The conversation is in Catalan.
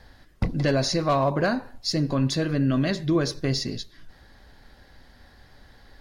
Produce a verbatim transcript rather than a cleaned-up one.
De la seva obra se'n conserven només dues peces.